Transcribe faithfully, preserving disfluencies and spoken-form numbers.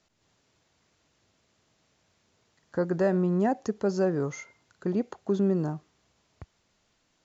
когда меня ты позовешь клип кузьмина